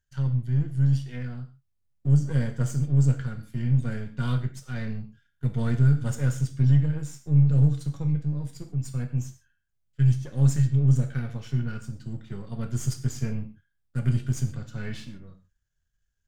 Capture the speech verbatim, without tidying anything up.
haben will, würde ich eher Os äh, das in Osaka empfehlen, weil da gibt es ein Gebäude, was erstens billiger ist, um da hochzukommen mit dem Aufzug, und zweitens finde ich die Aussicht in Osaka einfach schöner als in Tokio. Aber das ist ein bisschen, da bin ich ein bisschen parteiisch über.